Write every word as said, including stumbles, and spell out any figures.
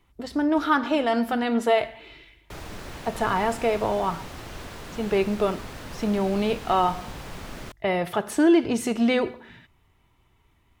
Hvis man nu har en helt anden fornemmelse af at tage ejerskab over sin bækkenbund, sin yoni, og øh, fra tidligt i sit liv